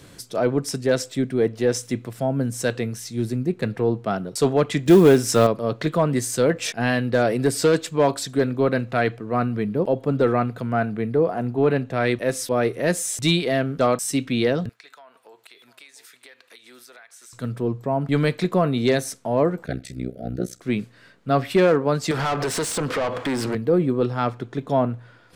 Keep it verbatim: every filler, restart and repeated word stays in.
So I would suggest you to adjust the performance settings using the control panel. So what you do is uh, uh, click on the search, and uh, in the search box you can go ahead and type run window, open the run command window and go ahead and type sysdm dot c p l and click on OK. In case if you get a user access control prompt, you may click on yes or continue on the screen. Now here, once you have the system properties window, you will have to click on